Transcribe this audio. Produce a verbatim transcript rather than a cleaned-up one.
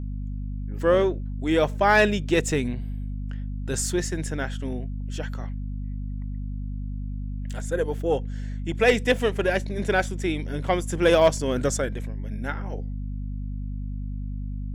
Bro, we are finally getting the Swiss international Xhaka. I said it before. He plays different for the international team and comes to play Arsenal and does something different. But now,